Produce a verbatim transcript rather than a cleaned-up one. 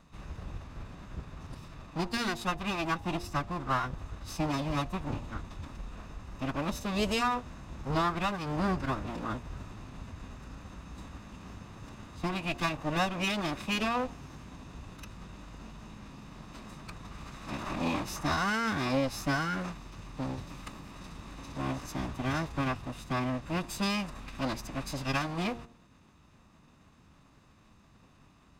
No todos aprenden a hacer esta curva sin ayuda técnica, pero con este vídeo no habrá ningún problema. Solo hay que calcular bien el giro. Ahí está, ahí está. Marcha atrás para ajustar el coche. Bueno, este coche es grande.